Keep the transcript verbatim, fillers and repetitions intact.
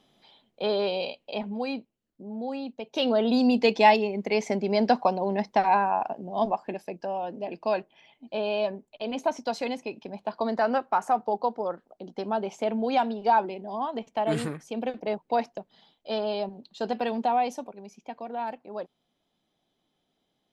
eh, es muy, muy pequeño el límite que hay entre sentimientos cuando uno está, ¿no?, bajo el efecto de alcohol. Eh, en estas situaciones que, que me estás comentando pasa un poco por el tema de ser muy amigable, ¿no? De estar ahí Ujú. siempre predispuesto. Eh, yo te preguntaba eso porque me hiciste acordar que, bueno,